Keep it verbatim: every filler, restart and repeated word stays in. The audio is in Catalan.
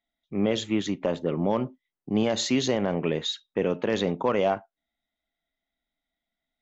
més visitats del món, n'hi ha sis en anglès, però tres en coreà.